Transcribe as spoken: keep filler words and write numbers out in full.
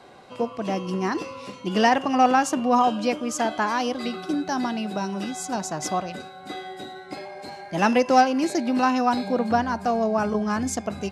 Pedagingan digelar pengelola sebuah objek wisata air di Kintamani, Bangli, Selasa sore. Dalam ritual ini sejumlah hewan kurban atau wewalungan seperti